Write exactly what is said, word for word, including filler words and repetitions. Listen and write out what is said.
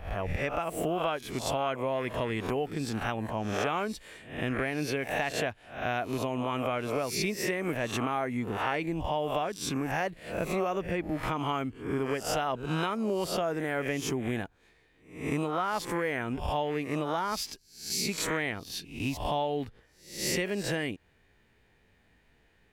Al Pepper. Four votes retired Riley Collier-Dawkins and Alan Pullman-Jones. And Brandon Zerk-Thatcher uh, was on one vote as well. Since then, we've had Jamara Ugle-Hagan poll votes, and we've had a few other people come home with a wet sail, but none more so than our eventual winner. In the last round, polling, in the last six rounds, he's polled seventeen.